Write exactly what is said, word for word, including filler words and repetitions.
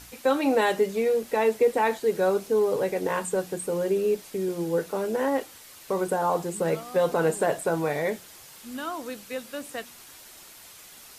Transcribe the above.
Filming that, did you guys get to actually go to like a NASA facility to work on that? Or was that all just like no. built on a set somewhere? No, we built the set